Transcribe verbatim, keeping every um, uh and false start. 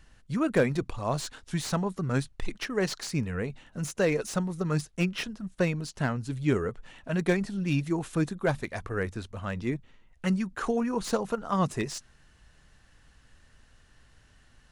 You are going to pass through some of the most picturesque scenery and stay at some of the most ancient and famous towns of Europe, and are going to leave your photographic apparatus behind you, and you call yourself an artist?